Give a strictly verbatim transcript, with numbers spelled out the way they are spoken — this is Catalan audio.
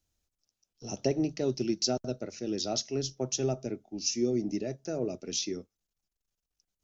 La tècnica utilitzada per fer les ascles pot ser la percussió indirecta o la pressió.